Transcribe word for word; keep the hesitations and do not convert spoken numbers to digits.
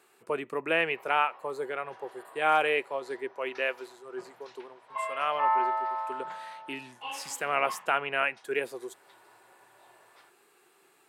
un po' di problemi tra cose che erano poco chiare, cose che poi i dev si sono resi conto che non funzionavano, per esempio tutto il, il sistema della stamina in teoria è stato